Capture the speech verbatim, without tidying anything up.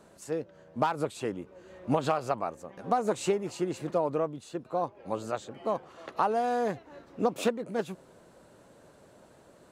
bardzo chcieli, może aż za bardzo. Bardzo chcieli, chcieliśmy to odrobić szybko, może za szybko, ale no przebieg meczu